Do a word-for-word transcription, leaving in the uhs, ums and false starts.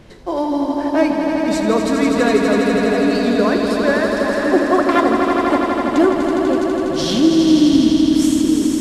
Oh, hey, it's lottery day, David. He likes that. Oh, oh, Alan, don't forget G.